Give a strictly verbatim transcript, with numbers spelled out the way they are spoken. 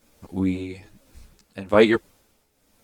We invite your